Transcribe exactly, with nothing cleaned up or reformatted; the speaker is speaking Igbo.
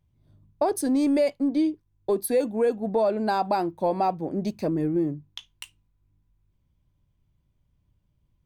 Otu n'ime ndị otu egwuregwu bọọlụ na-agba nke ọma bụ ndị Cameroon.